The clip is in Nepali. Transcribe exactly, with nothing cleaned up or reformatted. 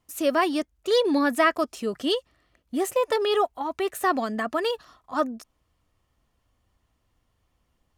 सेवा यति मजाको थियो कि यसले त मेरो अपेक्षाभन्दा पनि अझ